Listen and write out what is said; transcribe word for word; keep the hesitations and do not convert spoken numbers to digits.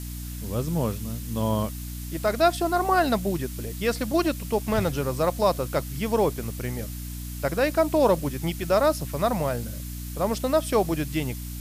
Возможно, но... И тогда все нормально будет, блядь. Если будет у топ-менеджера зарплата, как в Европе, например, тогда и контора будет не пидорасов, а нормальная. Потому что на все будет денег